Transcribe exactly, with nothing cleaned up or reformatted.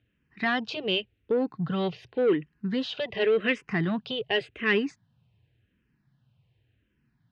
राज्य में okay Grove school विश्व धरोहर स्थलों की अस्थायी